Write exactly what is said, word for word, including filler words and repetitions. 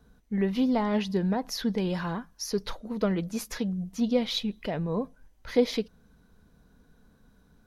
Le village de Matsudaira se trouve dans le district d'Higashikamo, préfecture.